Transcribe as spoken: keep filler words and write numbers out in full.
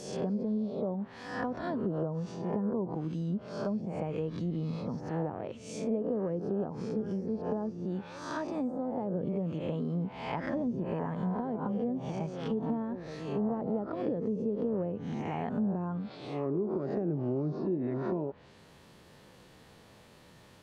点钟以上，高碳费用、时间和距离，拢是在地居民上需要的。这个计划主要负责医师表示，发现的所在无一定伫病院，也可能是病人因兜的房间实在是客厅。另外，伊也讲到对这个计划未来的愿望。哦，如果这样的模式能够